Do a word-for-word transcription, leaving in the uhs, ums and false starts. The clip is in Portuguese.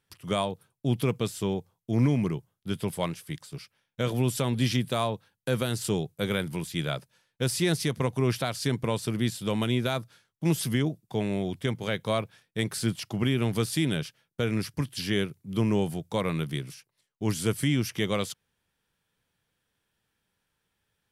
Portugal ultrapassou o número de telefones fixos. A revolução digital avançou a grande velocidade. A ciência procurou estar sempre ao serviço da humanidade, como se viu com o tempo recorde em que se descobriram vacinas para nos proteger do novo coronavírus. Os desafios que agora se